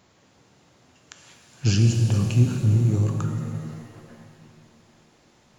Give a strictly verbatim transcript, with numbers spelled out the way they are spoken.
жизнь других нью йорк